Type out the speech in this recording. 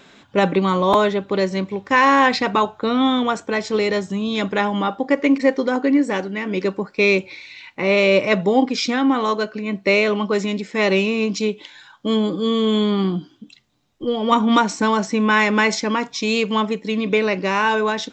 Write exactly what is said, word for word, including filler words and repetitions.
para abrir uma loja, por exemplo, caixa, balcão, as prateleirazinhas para arrumar, porque tem que ser tudo organizado, né, amiga? Porque é, é bom que chama logo a clientela, uma coisinha diferente, um, um, uma arrumação assim mais, mais chamativa, uma vitrine bem legal. Eu acho